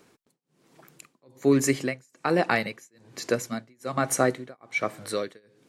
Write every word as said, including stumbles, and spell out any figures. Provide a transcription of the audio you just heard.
Obwohl sich längst alle einig sind, dass man die Sommerzeit wieder abschaffen sollte.